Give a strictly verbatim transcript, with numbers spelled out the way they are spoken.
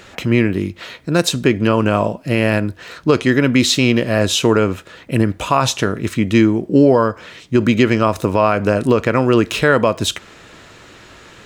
community. And that's a big no-no. And look, you're going to be seen as sort of an imposter if you do, or you'll be giving off the vibe that, look, I don't really care about this